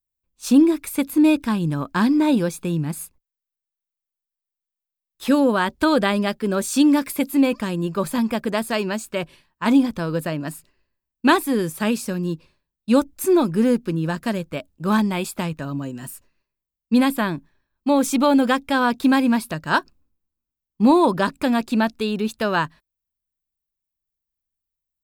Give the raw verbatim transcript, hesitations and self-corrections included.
進学説明会の案内をしています。今日は当大学の進学説明会にご参加くださいましてありがとうございます。まず最初によっつのグループに分かれてご案内したいと思います。皆さん、もう志望の学科は決まりましたか？もう学科が決まっている人は